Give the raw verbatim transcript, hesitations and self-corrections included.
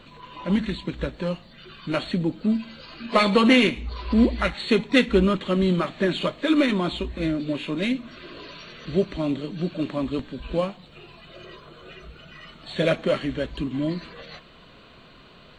Amis téléspectateurs, merci beaucoup. Pardonnez ou acceptez que notre ami Martin soit tellement émotionné. Vous, prendrez, vous comprendrez pourquoi. Cela peut arriver à tout le monde.